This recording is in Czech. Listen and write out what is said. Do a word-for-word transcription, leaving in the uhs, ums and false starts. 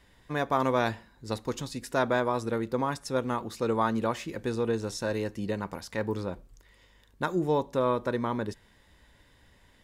Dámy a pánové, za společnost X T B vás zdraví Tomáš Cverna u sledování další epizody ze série Týden na pražské burze. Na úvod tady máme